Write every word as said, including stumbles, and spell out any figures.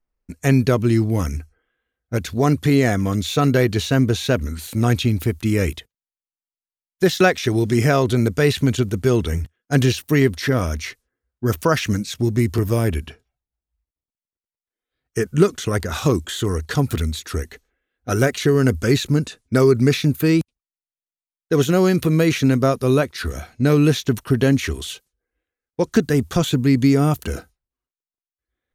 N W one, at one p m on Sunday, December seventh, nineteen fifty-eight. This lecture will be held in the basement of the building and is free of charge. Refreshments will be provided. It looked like a hoax or a confidence trick. A lecture in a basement, no admission fee? There was no information about the lecturer, no list of credentials. What could they possibly be after?